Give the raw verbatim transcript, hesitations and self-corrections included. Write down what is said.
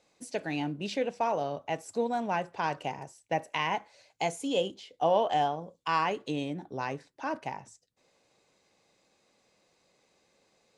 Instagram, be sure to follow at Schoolin Life Podcast. That's at S C H O O L I N Life Podcast.